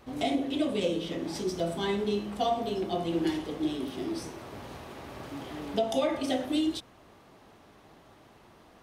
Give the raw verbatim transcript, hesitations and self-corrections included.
and innovation since the founding, founding of the United Nations. The court is a creature